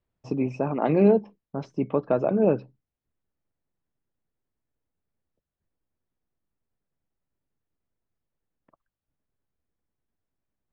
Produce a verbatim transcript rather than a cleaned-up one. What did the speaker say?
Hast du die Sachen angehört? Hast du die Podcasts angehört?